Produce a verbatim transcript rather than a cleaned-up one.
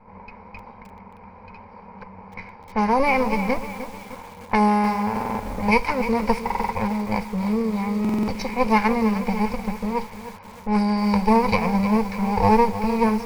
شعرها ناعم جدا. آه لقيتها بتنضف الأسنان، يعني مبقتش حاجة عن المنتجات الكتير وجو الإعلانات وأوروبية